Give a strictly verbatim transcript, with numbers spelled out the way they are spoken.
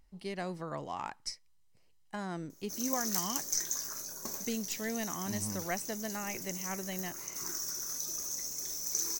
get over a lot. Um, if you are not being true and honest mm-hmm. the rest of the night, then how do they know?